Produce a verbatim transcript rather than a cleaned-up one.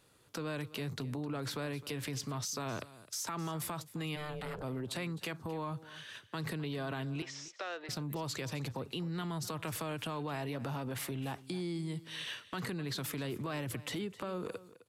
och bolagsverket. Det finns massa sammanfattningar. Vad behöver du tänka på? Man kunde göra en lista. Liksom, vad ska jag tänka på innan man startar företag? Vad är det jag behöver fylla i? Man kunde liksom fylla i, vad är det för typ av